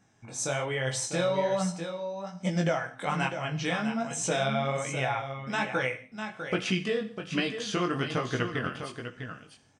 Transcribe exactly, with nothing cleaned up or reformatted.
So we are still, so we are still in the dark on that one, Jim. On that one, so, so yeah, not yeah, great, not great. But she did, but she make did sort of a token appearance. Token appearance.